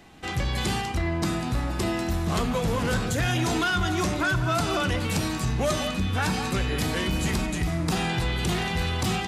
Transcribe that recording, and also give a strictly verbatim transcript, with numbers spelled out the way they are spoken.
I'm gonna tell your mama and your papa, honey, what I plan to do.